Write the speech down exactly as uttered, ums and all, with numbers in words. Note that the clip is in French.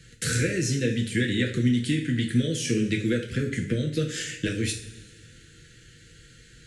Très inhabituel hier, communiquer publiquement sur une découverte préoccupante. La Russie